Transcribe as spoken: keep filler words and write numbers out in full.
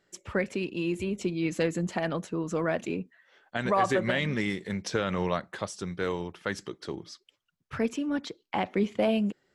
it's pretty easy to use those internal tools already. And is it than, mainly internal, like custom build Facebook tools? Pretty much everything.